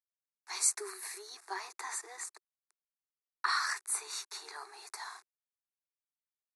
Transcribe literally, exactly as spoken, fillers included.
Weißt du, wie weit das ist? achtzig Kilometer.